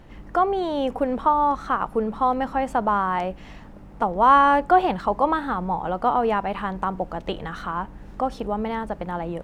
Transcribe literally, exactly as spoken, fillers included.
ก็มีคุณพ่อค่ะคุณพ่อไม่ค่อยสบายแต่ว่าก็เห็นเขาก็มาหาหมอแล้วก็เอายาไปทานตามปกตินะคะก็คิดว่าไม่น่าจะเป็นอะไรเยอะ